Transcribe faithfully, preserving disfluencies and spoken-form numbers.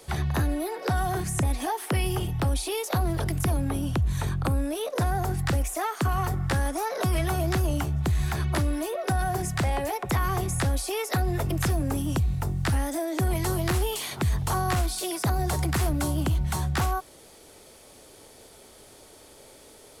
I'm in love, set her free. Oh, she's only looking to me. Only love breaks her heart, but then Louie, Louie, Louie. Only love's paradise, so she's only looking to me. Brother Louie, Louie, Louie. Oh, she's only looking to me.